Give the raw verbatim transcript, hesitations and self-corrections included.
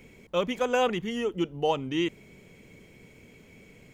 เออพี่ก็เริ่มดิพี่หยุดบ่นดิ